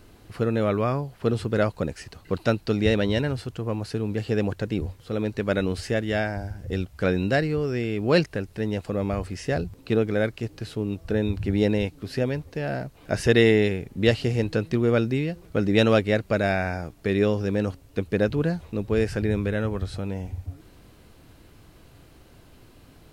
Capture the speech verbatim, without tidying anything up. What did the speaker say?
fueron evaluados, fueron superados con éxito. Por tanto, el día de mañana nosotros vamos a hacer un viaje demostrativo, solamente para anunciar ya el calendario de vuelta al tren ya de forma más oficial. Quiero aclarar que este es un tren que viene exclusivamente a hacer eh, viajes entre Antigua y Valdivia. Valdivia no va a quedar para periodos de menos temperatura, no puede salir en verano por razones